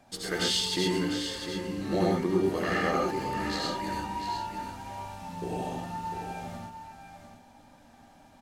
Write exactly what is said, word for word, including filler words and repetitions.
Страстей мой был вожатый. О,